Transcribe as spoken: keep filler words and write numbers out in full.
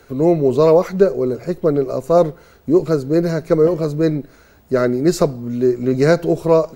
كلهم وزاره واحده، ولا الحكمه ان الاثار يؤخذ منها كما يؤخذ من يعني نسب لجهات اخرى؟